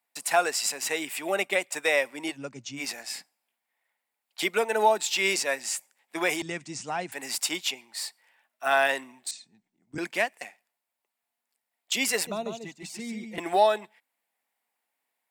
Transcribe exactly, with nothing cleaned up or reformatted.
to tell us. He says, hey, if you want to get to there, we need to look at Jesus. Keep looking towards Jesus, the way he lived his life and his teachings, and we'll get there. Jesus managed to see in one